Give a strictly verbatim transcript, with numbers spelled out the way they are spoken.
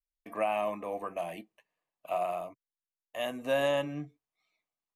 the ground overnight. Um, and then